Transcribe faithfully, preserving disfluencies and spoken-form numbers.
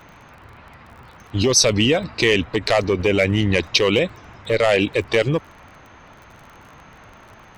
Yo sabía que el pecado de la Niña Chole era el eterno